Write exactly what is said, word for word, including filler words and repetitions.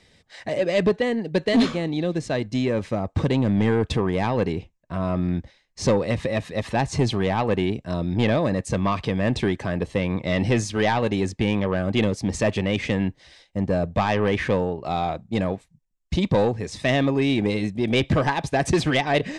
Uh, but then, but then again, you know, this idea of uh, putting a mirror to reality. Um, so if if if that's his reality, um, you know, and it's a mockumentary kind of thing, and his reality is being around, you know, it's miscegenation and uh, biracial, uh, you know, people, his family, may, may, perhaps that's his reality.